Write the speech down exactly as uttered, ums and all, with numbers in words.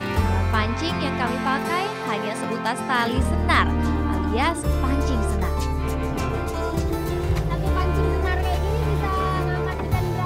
Pancing yang kami pakai hanya sebutas tali senar alias pancing senar.